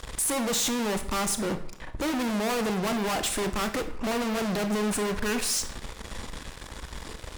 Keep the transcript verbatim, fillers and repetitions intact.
Save the shoe if possible. There will be more than one watch for your pocket, more than one doubling for your purse.